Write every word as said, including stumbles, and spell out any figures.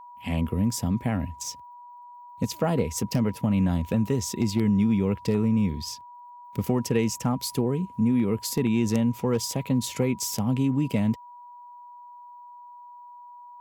angering some parents. It's Friday, September twenty-ninth, and this is your New York Daily News. Before today's top story, New York City is in for a second straight soggy weekend